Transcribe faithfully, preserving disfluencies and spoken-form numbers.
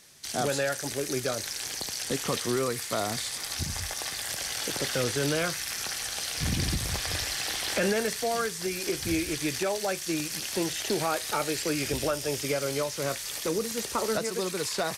Absolutely. When they are completely done. They cook really fast. We'll put those in there. And then as far as the, if you if you don't like the things too hot, obviously you can blend things together, and you also have, now what is this powder That's here? That's a little bit of saffron.